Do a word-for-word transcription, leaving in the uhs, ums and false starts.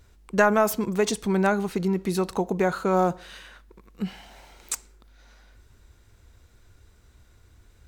Да, аз вече споменах в един епизод колко бях...